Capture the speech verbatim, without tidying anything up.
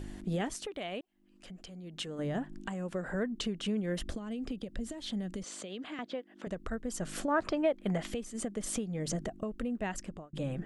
Yesterday, continued Julia, I overheard two juniors plotting to get possession of this same hatchet for the purpose of flaunting it in the faces of the seniors at the opening basketball game.